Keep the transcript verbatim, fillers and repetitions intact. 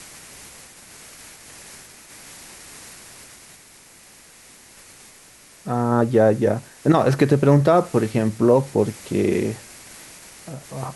Ah, ya, ya. No, es que te preguntaba, por ejemplo, porque